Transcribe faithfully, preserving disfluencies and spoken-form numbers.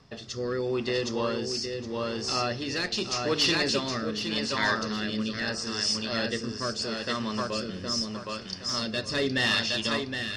The tutorial we did was, we did was uh, he's actually twitching uh, he's actually his arm twitching his arm time when he has his uh, different parts of the thumb on the buttons. Uh, that's how you mash. That's how you mash.